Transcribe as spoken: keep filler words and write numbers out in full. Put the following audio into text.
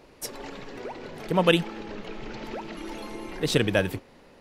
Come on, buddy. This should have been that difficult.